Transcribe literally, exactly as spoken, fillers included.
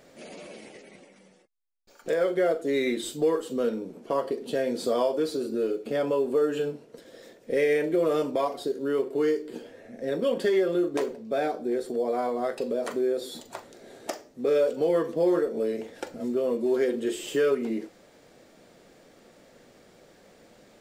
Hey, I've got the Sportsman pocket chainsaw. This is the camo version, and I'm going to unbox it real quick, and I'm going to tell you a little bit about this, what I like about this, but more importantly, I'm going to go ahead and just show you